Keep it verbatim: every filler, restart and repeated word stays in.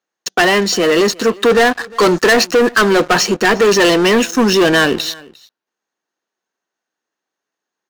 La transparència de l'estructura contrasten amb l'opacitat dels elements funcionals.